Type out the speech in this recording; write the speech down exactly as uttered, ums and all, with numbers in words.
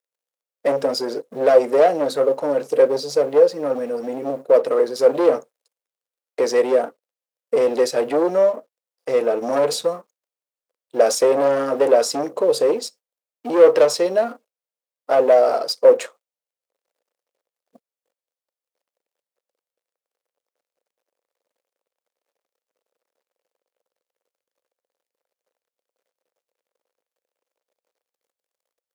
Entonces, la idea no es solo comer tres veces al día, sino al menos mínimo cuatro veces al día, que sería el desayuno, el almuerzo, la cena de las cinco o seis y otra cena a las ocho.